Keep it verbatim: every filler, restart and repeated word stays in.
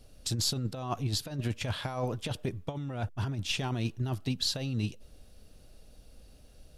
Sundar, Yuzvendra Chahal, Jasprit Bumrah, Mohammad Shami, Navdeep Saini,